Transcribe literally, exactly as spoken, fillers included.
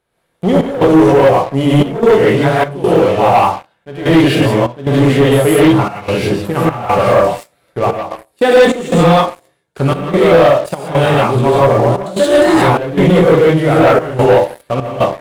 你如果说你不给人家作为的话，那这个事情那就是一件非常大的事情，非常大的事儿了，对吧？现在事情呢，可能这个像我刚才讲的，现在讲的一定会根据来说等等。